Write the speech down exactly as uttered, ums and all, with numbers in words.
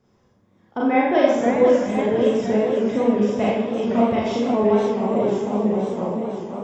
America is supposed to be a place where we show respect and compassion for one another.